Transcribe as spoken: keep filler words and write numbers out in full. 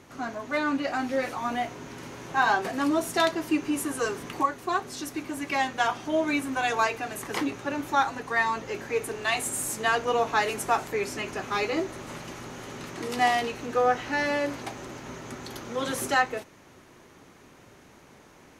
kind of around it, under it, on it. Um, and then we'll stack a few pieces of cork flaps, just because, again, that whole reason that I like them is because when you put them flat on the ground, it creates a nice snug little hiding spot for your snake to hide in. And then you can go ahead, we'll just stack a